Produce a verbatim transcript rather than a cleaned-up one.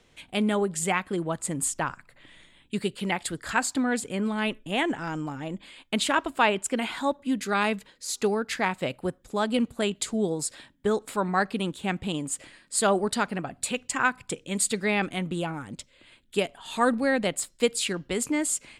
and know exactly what's in stock. You could connect with customers inline and online, and Shopify, it's going to help you drive store traffic with plug-and-play tools built for marketing campaigns. So we're talking about TikTok to Instagram and beyond. Get hardware that fits your business